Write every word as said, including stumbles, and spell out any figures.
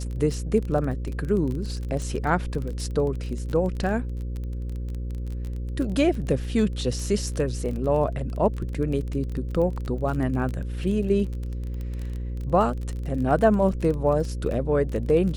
this diplomatic ruse, as he afterwards told his daughter, to give the future sisters-in-law an opportunity to talk to one another freely, but another motive was to avoid the danger